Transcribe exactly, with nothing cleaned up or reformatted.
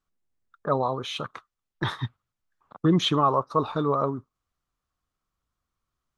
اوعى وشك. تمشي مع الاطفال حلوه قوي.